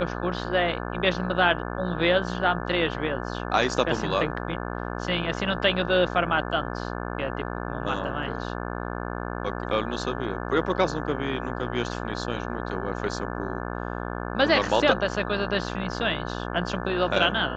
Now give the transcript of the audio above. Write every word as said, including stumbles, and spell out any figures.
Os cursos é, em vez de me dar um vezes, dá-me três vezes. Ah, isso dá para assim mudar? Que... Sim, assim não tenho de farmar tanto, que é tipo como mata ah, mais. Okay. Eu não sabia. Eu por acaso nunca vi, nunca vi as definições muito, eu foi sempre o... Mas é recente essa coisa das definições, antes não podias alterar é. nada.